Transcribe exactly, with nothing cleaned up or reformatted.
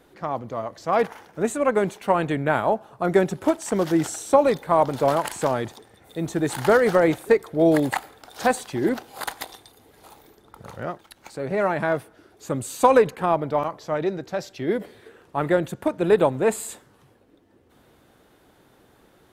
carbon dioxide. And this is what I'm going to try and do now. I'm going to put some of the solid carbon dioxide into this very, very thick-walled test tube. There we are. So here I have some solid carbon dioxide in the test tube. I'm going to put the lid on this.